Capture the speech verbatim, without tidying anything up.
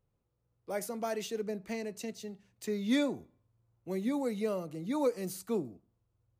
Like somebody should have been paying attention to you when you were young and you were in school.